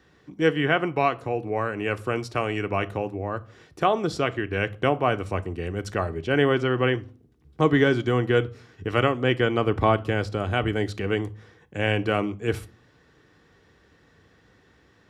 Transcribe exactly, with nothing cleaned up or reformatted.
If you haven't bought Cold War and you have friends telling you to buy Cold War, tell them to suck your dick. Don't buy the fucking game. It's garbage. Anyways, everybody, hope you guys are doing good. If I don't make another podcast, uh, happy Thanksgiving. And um, if...